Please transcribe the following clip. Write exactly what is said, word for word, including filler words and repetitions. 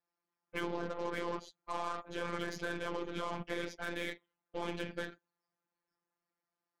Oreos are generally slender with long tails and a pointed bill.